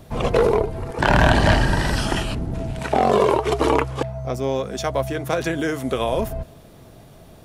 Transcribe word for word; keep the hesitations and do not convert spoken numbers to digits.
Also ich habe auf jeden Fall den Löwen drauf.